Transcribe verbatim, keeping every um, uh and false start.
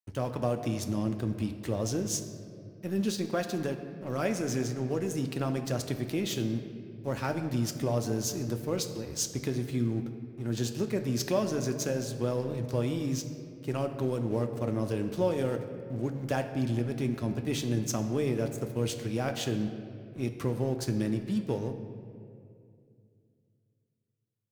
talk about these non-compete clauses. An interesting question that arises is, you know, what is the economic justification for having these clauses in the first place? Because if you, you know, just look at these clauses, it says, well, employees cannot go and work for another employer. Wouldn't that be limiting competition in some way? That's the first reaction it provokes in many people.